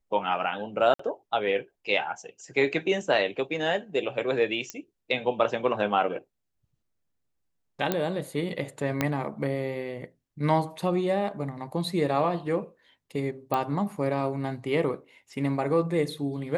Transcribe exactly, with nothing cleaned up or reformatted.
con Abraham un rato a ver qué hace. ¿Qué, qué piensa él? ¿Qué opina él de los héroes de D C en comparación con los de Marvel? Dale, dale, sí. Este, mira, eh, no sabía, bueno, no consideraba yo que Batman fuera un antihéroe. Sin embargo, de su universo